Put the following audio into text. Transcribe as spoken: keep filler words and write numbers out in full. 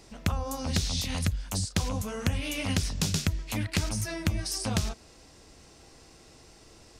All this shit is overrated. Here comes the new stuff.